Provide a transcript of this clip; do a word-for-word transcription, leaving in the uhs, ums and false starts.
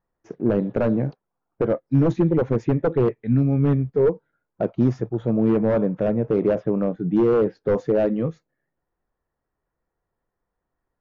la entraña, pero no siempre lo fue. Siento que en un momento aquí se puso muy de moda la entraña, te diría hace unos diez doce años,